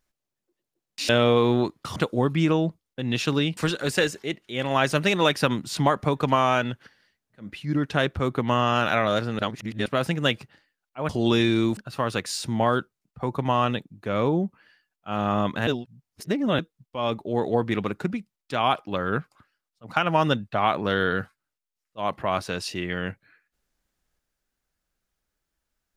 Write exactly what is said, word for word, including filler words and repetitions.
So called Orbeetle initially. First, it says it analyzed. I'm thinking of like some smart Pokemon, computer type Pokemon. I don't know. That doesn't know what you do, but I was thinking like I went Clue as far as like smart Pokemon go. Um, and I was thinking like Bug or Orbeetle, but it could be Dottler. I'm kind of on the Dottler thought process here.